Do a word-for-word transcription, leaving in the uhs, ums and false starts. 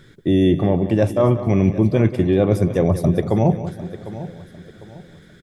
Y como que ya estaban como en un punto en el que yo ya me sentía bastante cómodo.